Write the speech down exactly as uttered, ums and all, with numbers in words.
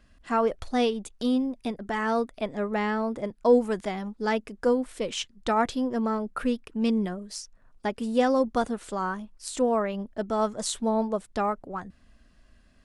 how it played in and about and around and over them like a goldfish darting among creek minnows, like a yellow butterfly soaring above a swarm of dark ones.